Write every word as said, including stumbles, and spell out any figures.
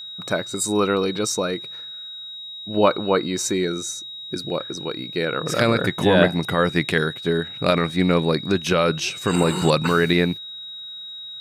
text. It's literally just like what what you see is is what is what you get, or whatever. It's kind of like the Cormac yeah. McCarthy character. I don't know if you know, like the judge from like Blood Meridian.